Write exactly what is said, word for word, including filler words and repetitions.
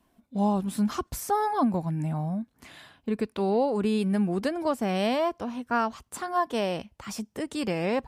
와, 무슨 합성한 것 같네요. 이렇게 또 우리 있는 모든 곳에 또 해가 화창하게 다시 뜨기를